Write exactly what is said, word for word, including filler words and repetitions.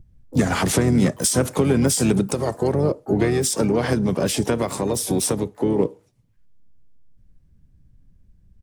يعني حرفيا ساب كل الناس اللي بتتابع كورة وجاي يسأل واحد ما بقاش يتابع خلاص وساب الكورة.